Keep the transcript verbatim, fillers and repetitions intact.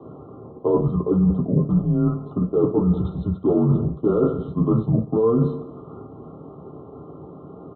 Uh, is it, are you to open here? It's going to add one hundred sixty-six dollars in cash. This is the nice little prize.